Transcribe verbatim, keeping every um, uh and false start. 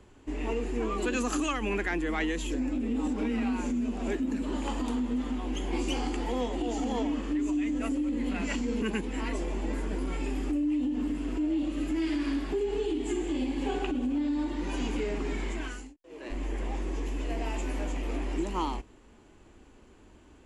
这就是荷尔蒙的感觉吧，也许。哎、哦哦哦！结果哎，你叫什么名字？你好。